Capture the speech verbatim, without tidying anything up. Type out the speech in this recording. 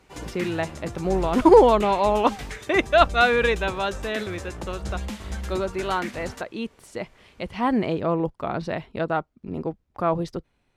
sille, että mulla on huono olo ja mä yritän vaan selvitä tuosta koko tilanteesta itse. Että hän ei ollutkaan se, jota niin kuin kauhistutti